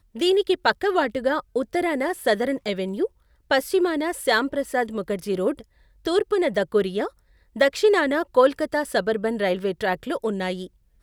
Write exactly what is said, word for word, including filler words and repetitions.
దీనికి పక్కవాటుగా ఉత్తరాన southern avenue, పశ్చిమాన శ్యామ్ ప్రసాద్ ముఖర్జీ రోడ్, తూర్పున ధకురియా, దక్షిణాన కోల్కతా సబర్బన్ రైల్వే ట్రాక్లు ఉన్నాయి.